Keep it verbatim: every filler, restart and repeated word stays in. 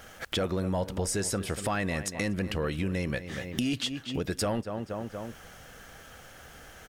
juggling multiple systems for finance, inventory, you name it, each with its own